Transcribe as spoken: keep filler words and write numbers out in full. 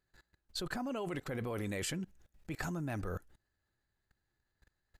So come on over to Credibility Nation, become a member.